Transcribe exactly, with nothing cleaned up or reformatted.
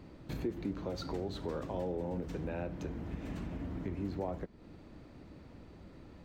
fifty plus goal scorer all alone at the net, and he's walking